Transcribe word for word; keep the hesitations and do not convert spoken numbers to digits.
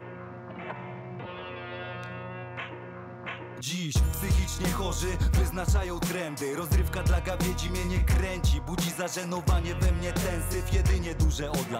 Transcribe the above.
Dziś psychicznie chorzy wyznaczają trendy. Rozrywka dla gawiedzi mnie nie kręci. Budzi zażenowanie we mnie ten syf, jedynie duże odla.